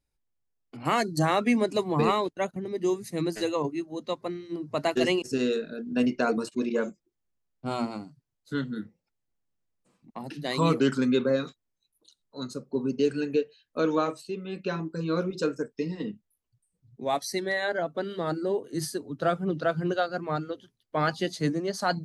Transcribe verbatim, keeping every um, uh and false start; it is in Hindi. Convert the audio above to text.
हाँ, जहाँ भी मतलब वहाँ बिल्कुल। उत्तराखंड में जो भी फेमस जगह होगी वो तो अपन पता करेंगे। जैसे नैनीताल, मसूरी या। हाँ हाँ। हम्म हम्म। वहाँ तो हाँ, जाएंगे। देख लेंगे भाई, उन सबको भी देख लेंगे। और वापसी में क्या हम कहीं और भी चल सकते हैं? वापसी में यार अपन मान लो इस उत्तराखंड उत्तराखंड का अगर मान लो तो पाँच या छह दिन या सात